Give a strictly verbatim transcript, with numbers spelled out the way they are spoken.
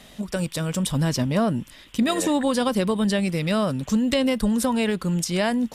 한국당 입장을 좀 전하자면 김명수 네. 후보자가 대법원장이 되면 군대 내 동성애를 금지한